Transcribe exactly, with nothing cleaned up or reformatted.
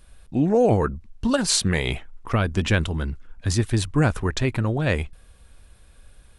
"Lord bless me!" cried the gentleman, as if his breath were taken away.